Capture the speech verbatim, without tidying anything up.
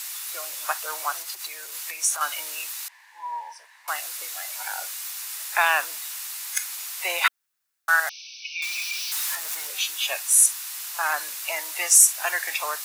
doing what they're wanting to do based on any rules or plans they might have. Um, they are kind of relationships, um, and this under controller